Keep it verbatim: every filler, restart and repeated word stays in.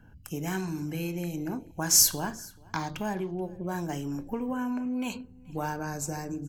era mu mbeera eno Wasswa atwalibwa okuba nga ye mukulu wa munne gw'aba azaalidde.